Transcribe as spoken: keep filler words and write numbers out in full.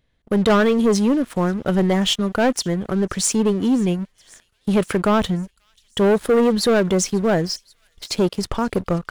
When donning his uniform of a National Guardsman on the preceding evening, he had forgotten, dolefully absorbed as he was, to take his pocket-book.